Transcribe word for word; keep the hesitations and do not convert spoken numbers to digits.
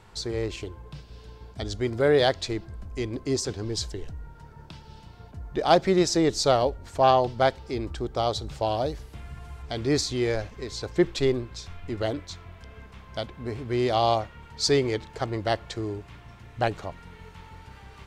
Association, and it's been very active in the Eastern Hemisphere. The I P D C itself filed back in two thousand five, and this year it's the fifteenth event that we are seeing it coming back to Bangkok.